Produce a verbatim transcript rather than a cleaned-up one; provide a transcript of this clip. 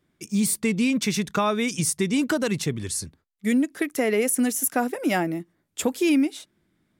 İstediğin çeşit kahveyi istediğin kadar içebilirsin. Günlük kırk T L'ye sınırsız kahve mi yani? Çok iyiymiş.